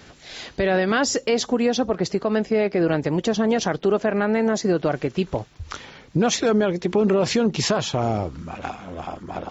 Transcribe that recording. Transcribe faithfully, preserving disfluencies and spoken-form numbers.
Pero además es curioso porque estoy convencida de que durante muchos años Arturo Fernández no ha sido tu arquetipo. No ha sido mi arquetipo en relación quizás a, a, la, a, la, a la